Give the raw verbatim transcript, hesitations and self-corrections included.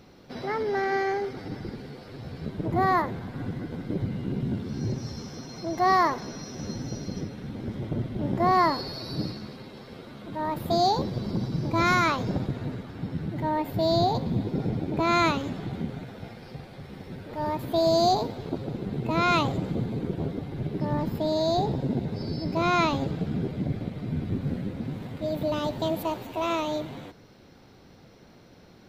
Mama. Enggak. Enggak. Enggak. Gosi. Gai. Gosi. Gai. Gosi. Gai. Gosi. Gai. Please like and subscribe.